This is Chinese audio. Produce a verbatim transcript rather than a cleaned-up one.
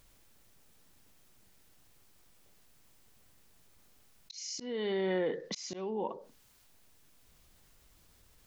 是食物。